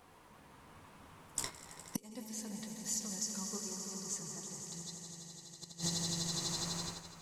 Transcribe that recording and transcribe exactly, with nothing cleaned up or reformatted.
The end of the summit of the Solace Goblin Henderson had lifted.